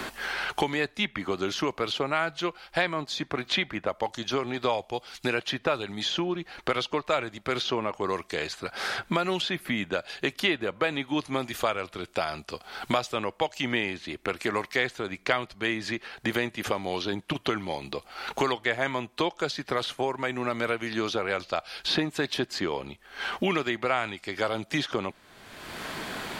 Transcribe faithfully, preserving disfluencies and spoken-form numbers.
Come è tipico del suo personaggio, Hammond si precipita pochi giorni dopo nella città del Missouri per ascoltare di persona quell'orchestra, ma non si fida e chiede a Benny Goodman di fare altrettanto. Bastano pochi mesi perché l'orchestra di Count Basie diventi famosa in tutto il mondo. Quello che Hammond tocca si trasforma in una meravigliosa realtà, senza eccezioni. Uno dei brani che garantiscono